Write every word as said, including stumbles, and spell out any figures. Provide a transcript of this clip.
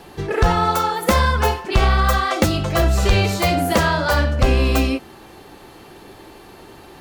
розовых пряников, шишек золотых.